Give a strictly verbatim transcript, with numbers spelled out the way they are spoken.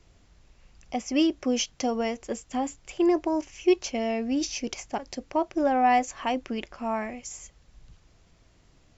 As we push towards a sustainable future, we should start to popularise hybrid cars.